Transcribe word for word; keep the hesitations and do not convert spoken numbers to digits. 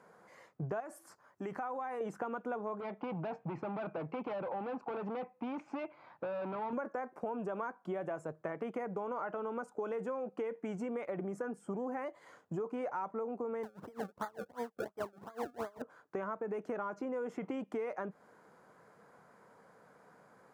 दस लिखा हुआ है, इसका मतलब हो गया कि दस दिसंबर तक, ठीक है। वुमेन्स कॉलेज में तीस नवंबर तक फॉर्म जमा किया जा सकता है, ठीक है। दोनों ऑटोनोमस कॉलेजों के पीजी में एडमिशन शुरू है, जो कि आप लोगों को मैं तो यहाँ पे देखिए रांची यूनिवर्सिटी के